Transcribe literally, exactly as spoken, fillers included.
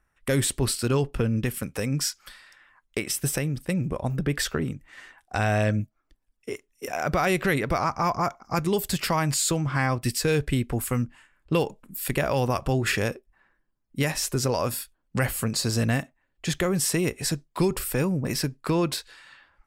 Ghosts Busted Up and different things. It's the same thing, but on the big screen. Um, it, but I agree. But I, I, I'd love to try and somehow deter people from, look, forget all that bullshit. Yes, there's a lot of references in it. Just go and see it. It's a good film. It's a good...